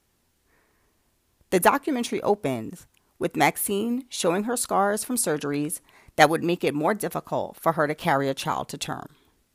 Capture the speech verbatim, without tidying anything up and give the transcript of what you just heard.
The documentary opens with Maxine showing her scars from surgeries that would make it more difficult for her to carry a child to term.